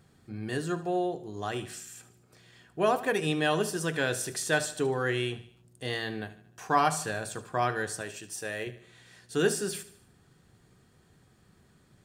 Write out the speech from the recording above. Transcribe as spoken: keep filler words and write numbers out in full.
Miserable life. Well, I've got an email. This is like a success story in process or progress, I should say. So this is